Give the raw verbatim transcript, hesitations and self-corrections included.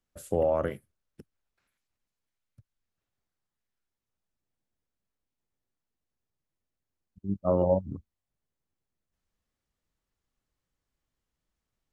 fuori. Lavoro.